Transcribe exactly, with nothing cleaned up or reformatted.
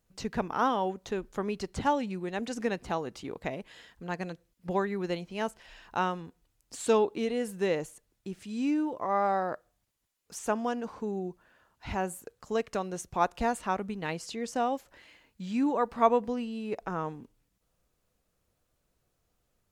to come out to for me to tell you, and I'm just going to tell it to you, okay? I'm not going to bore you with anything else. Um, so it is this. If you are someone who has clicked on this podcast, How to Be Nice to Yourself, you are probably um,